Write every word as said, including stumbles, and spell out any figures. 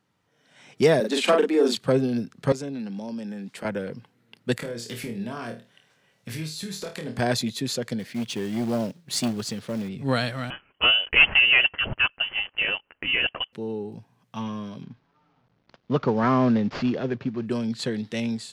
Yeah, just try to be as present present in the moment and try to, because if you're not, if you're too stuck in the past, you're too stuck in the future, you won't see what's in front of you. Right, right. People um look around and see other people doing certain things